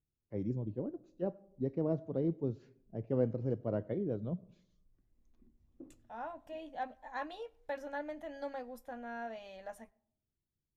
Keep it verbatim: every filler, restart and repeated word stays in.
Caidismo. Dije, bueno, pues ya, ya que vas por ahí, pues hay que aventarse de paracaídas, ¿no? Ah, ok. A, a mí personalmente no me gusta nada de las